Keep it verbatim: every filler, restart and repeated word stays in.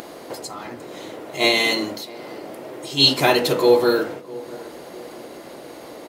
at the time, and he kind of took over